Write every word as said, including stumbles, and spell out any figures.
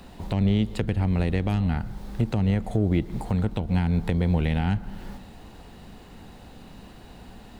ตอนนี้จะไปทำอะไรได้บ้างอ่ะนี่ตอนนี้โควิดคนก็ตกงานเต็มไปหมดเลยนะ